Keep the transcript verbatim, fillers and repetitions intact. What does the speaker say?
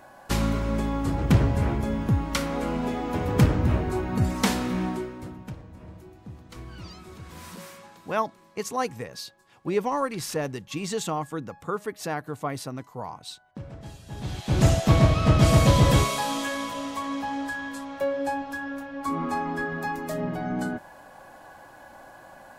Well, it's like this. We have already said that Jesus offered the perfect sacrifice on the cross.